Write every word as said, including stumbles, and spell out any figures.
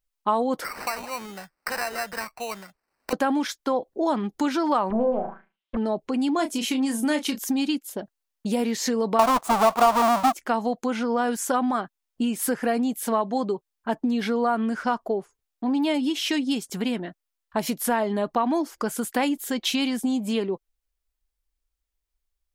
А от Файонна, короля дракона. Потому что он пожелал. Но понимать еще не значит смириться. Я решила бороться за право любить, кого пожелаю сама, и сохранить свободу от нежеланных оков. У меня еще есть время. Официальная помолвка состоится через неделю.